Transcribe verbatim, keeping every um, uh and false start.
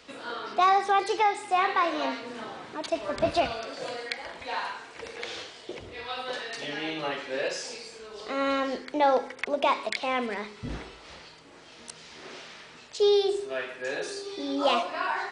Dallas, why don't you go stand by him? I'll take the picture. You mean like this? Um, no, look at the camera. Cheese. Like this? Yeah.